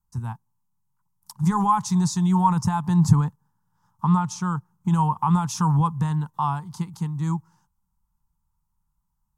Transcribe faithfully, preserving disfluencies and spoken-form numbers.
to that. If you're watching this and you want to tap into it, I'm not sure, you know, I'm not sure what Ben uh, can, can do.